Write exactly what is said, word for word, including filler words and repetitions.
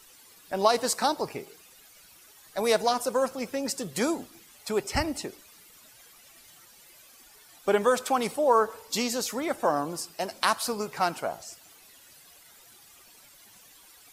And life is complicated. And we have lots of earthly things to do, to attend to. But in verse twenty-four, Jesus reaffirms an absolute contrast.